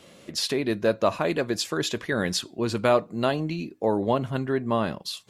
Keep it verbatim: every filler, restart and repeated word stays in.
It stated that the height of its first appearance was about ninety or one hundred miles.